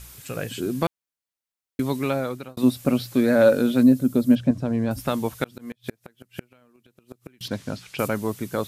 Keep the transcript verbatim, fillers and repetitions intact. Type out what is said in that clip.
wczorajszy. I w ogóle od razu sprostuję, że nie tylko z mieszkańcami miasta, bo w każdym mieście jest tak, że przyjeżdżają ludzie też z okolicznych miast. Wczoraj było kilka osób